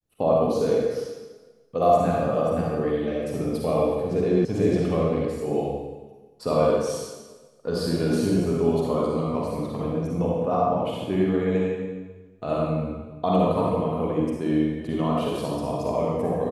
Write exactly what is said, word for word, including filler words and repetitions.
five or six. But that's never that's never really later than twelve because it is it is a clothing store. So it's as soon as, as soon as the doors close and when customers come in, there's not that much to do really. Um, I know a couple of my colleagues do do night shifts sometimes. Like I have a proper